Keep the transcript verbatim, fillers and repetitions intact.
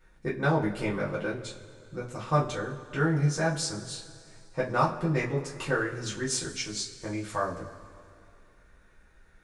It now became evident that the hunter, during his absence, had not been able to carry his researches any farther.